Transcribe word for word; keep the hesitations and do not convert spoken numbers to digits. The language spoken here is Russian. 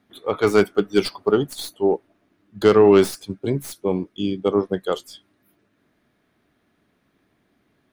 оказать поддержку правительству, гароуэсским принципам и дорожной карте.